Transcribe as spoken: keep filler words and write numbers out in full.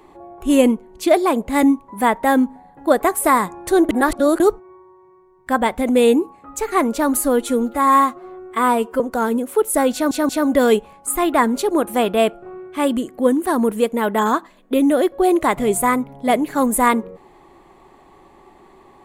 Thiền chữa lành thân và tâm của tác giả Thunberg Notebook Group. Các bạn thân mến, chắc hẳn trong số chúng ta, ai cũng có những phút giây trong trong trong đời say đắm trước một vẻ đẹp hay bị cuốn vào một việc nào đó đến nỗi quên cả thời gian lẫn không gian.